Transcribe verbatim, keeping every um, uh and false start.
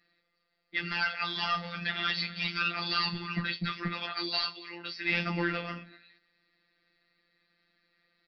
എന്നാൽ അള്ളാഹുവിന്റെ ആശിക്കീങ്ങൾ, അള്ളാഹുവിനോട് ഇഷ്ടമുള്ളവർ, അള്ളാഹുവിനോട് സ്നേഹമുള്ളവർ,